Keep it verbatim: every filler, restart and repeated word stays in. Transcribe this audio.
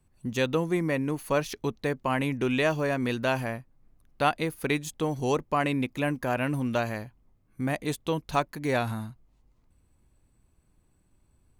ਜਦੋਂ ਵੀ ਮੈਨੂੰ ਫਰਸ਼ ਉੱਤੇ ਪਾਣੀ ਡੁੱਲਿਆ ਹੋਇਆ ਮਿਲਦਾ ਹੈ, ਤਾਂ ਇਹ ਫਰਿੱਜ ਤੋਂ ਹੋਰ ਪਾਣੀ ਨਿਕਲਣ ਕਾਰਨ ਹੁੰਦਾ ਹੈ। ਮੈਂ ਇਸ ਤੋਂ ਥੱਕ ਗਿਆ ਹਾਂ।